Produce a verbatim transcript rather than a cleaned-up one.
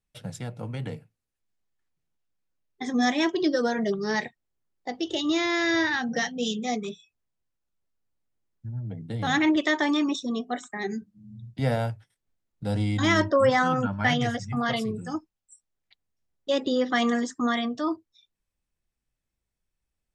nggak sih atau beda ya? Nah, sebenarnya aku juga baru dengar, tapi kayaknya agak beda deh. Hmm, beda ya. Soalnya kan kita taunya Miss Universe kan. Iya. Dari Soalnya waktu yang finalis kemarin itu. itu, ya di finalis kemarin tuh